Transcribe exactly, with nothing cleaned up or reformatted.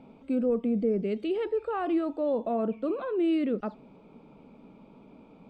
की रोटी दे देती है भिखारियों को और तुम अमीर